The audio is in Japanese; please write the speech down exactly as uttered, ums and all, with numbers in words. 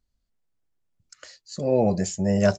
そうですね。やっ